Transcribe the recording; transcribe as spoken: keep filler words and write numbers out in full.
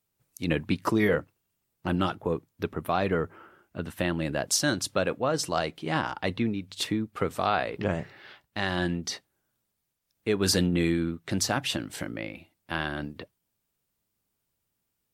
You know, to be clear, I'm not, quote, the provider of the family in that sense, but it was like, yeah, I do need to provide. Right. And it was a new conception for me. And